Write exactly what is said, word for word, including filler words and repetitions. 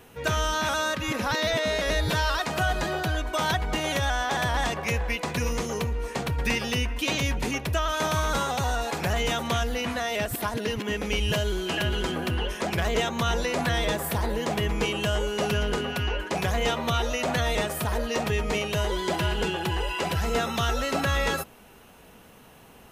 तारी है लागल बाटे आग बिट्टू दिल के भीतर नया माल नया साल में मिलल नया माल नया साल में मिलल नया माल नया साल में मिलल नया माल